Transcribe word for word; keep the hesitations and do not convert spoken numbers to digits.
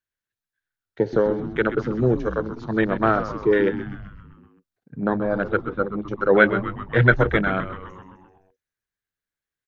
que son, que no pesan mucho, realmente son mi mamá, así que no me van a hacer pesar mucho, pero bueno, es mejor que nada.